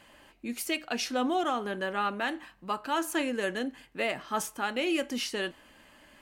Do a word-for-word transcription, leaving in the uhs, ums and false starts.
Yüksek aşılama oranlarına rağmen vaka sayılarının ve hastaneye yatışların